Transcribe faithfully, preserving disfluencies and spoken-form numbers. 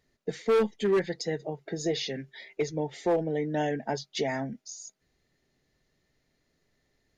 The fourth derivative of position is more formally known as jounce.